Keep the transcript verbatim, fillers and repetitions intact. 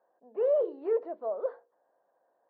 Beautiful.